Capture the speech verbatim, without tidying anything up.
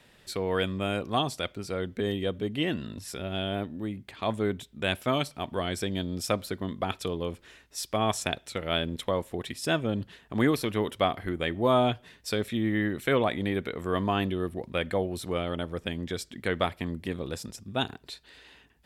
Saw in the last episode, Birya Begins. Uh, we covered their first uprising and subsequent battle of Sparsetra in twelve forty-seven, and we also talked about who they were. So if you feel like you need a bit of a reminder of what their goals were and everything, just go back and give a listen to that.